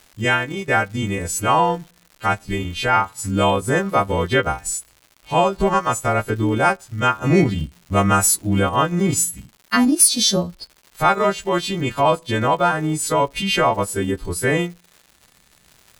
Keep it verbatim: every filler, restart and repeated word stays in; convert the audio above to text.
یعنی در دین اسلام قتل این شخص لازم و واجب است. حال تو هم از طرف دولت مأموری و مسئول آن نیستی. انیس چی شد؟ فراش باشی میخواست جناب انیس را پیش آقا سید حسین